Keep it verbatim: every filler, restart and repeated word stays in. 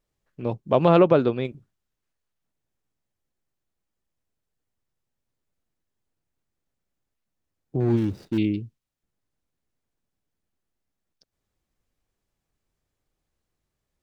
No, vamos a dejarlo para el domingo. Uy, sí.